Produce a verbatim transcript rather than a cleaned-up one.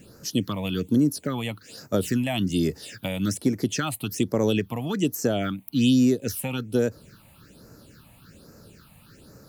паралелі. От мені цікаво, як в Фінляндії, наскільки часто ці паралелі проводяться, і серед